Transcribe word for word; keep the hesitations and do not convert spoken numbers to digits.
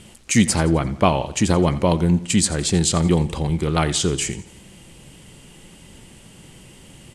聚财晚报，聚财晚报跟聚财线上用同一个 LINE 社群。